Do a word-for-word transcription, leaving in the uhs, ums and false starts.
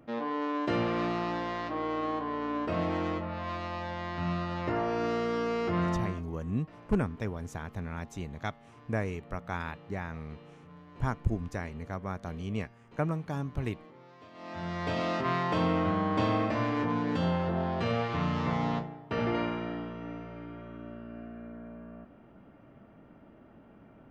ไช่อิงเหวินผู้นำไต้หวันสาธารณรัฐจีนนะครับได้ประกาศอย่างภาคภูมิใจนะครับว่าตอนนี้เนี่ยกำลังการผลิต